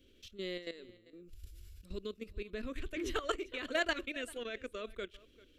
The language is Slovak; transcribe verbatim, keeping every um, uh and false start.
hodnotných príbehoch a tak ďalej. Ja hľadám iné slovo ako to obkoč.